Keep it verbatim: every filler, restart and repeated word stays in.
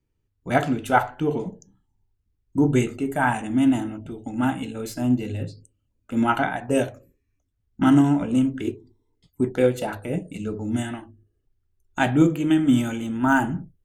wek lu chwak tuko gubet ki kare meneno tuko ma i Los Angeles pi mwaka adek mano Olympic put pe ochake i logo meno. Adugi me miyo lim man